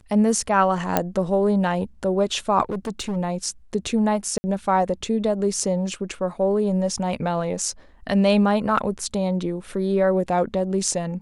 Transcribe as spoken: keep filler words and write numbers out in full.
And this Galahad, the holy knight, the which fought with the two knights, the two knights signify the two deadly sins which were holy in this knight Melias, and they might not withstand you, for ye are without deadly sin.